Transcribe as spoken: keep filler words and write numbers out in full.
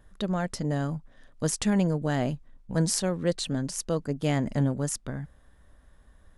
de Martineau was turning away when Sir Richmond spoke again in a whisper.